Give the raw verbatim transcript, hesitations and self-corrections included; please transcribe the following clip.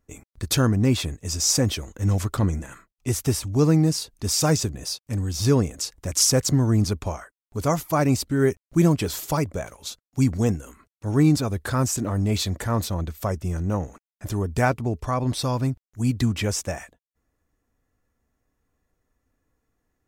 Determination is essential in overcoming them. It's this willingness, decisiveness, and resilience that sets Marines apart. With our fighting spirit, we don't just fight battles, we win them. Marines are the constant our nation counts on to fight the unknown. And through adaptable problem solving, we do just that.